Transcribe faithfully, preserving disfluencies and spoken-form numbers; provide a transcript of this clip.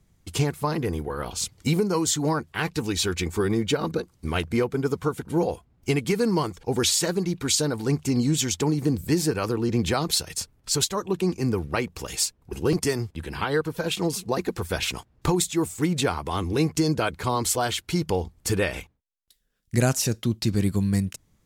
you can't find anywhere else, even those who aren't actively searching for a new job but might be open to the perfect role. In a given month, over seventy percent of LinkedIn users don't even visit other leading job sites. So start looking in the right place. With LinkedIn, you can hire professionals like a professional. Post your free job on linkedin dot com slash people today. Grazie a tutti per i commenti.